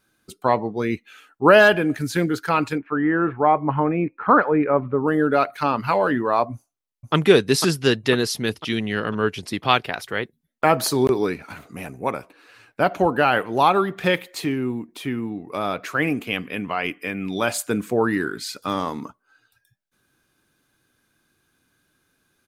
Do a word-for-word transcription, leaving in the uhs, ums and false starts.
probably read and consumed his content for years. Rob Mahoney, currently of the ringer dot com. How are you, Rob? I'm good. This is the Dennis Smith Junior emergency podcast, right? Absolutely. Man, what a that poor guy. Lottery pick to to uh, training camp invite in less than four years. Um,